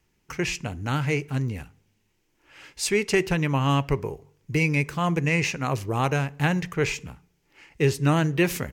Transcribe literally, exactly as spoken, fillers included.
Krishna nahe anya. Sri Chaitanya Mahaprabhu, being a combination of Radha and Krishna, is non-different